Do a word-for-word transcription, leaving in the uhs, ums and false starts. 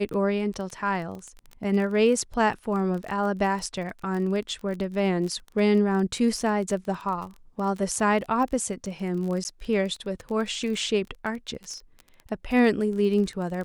oriental tiles, and a raised platform of alabaster on which were divans ran round two sides of the hall, while the side opposite to him was pierced with horseshoe-shaped arches, apparently leading to other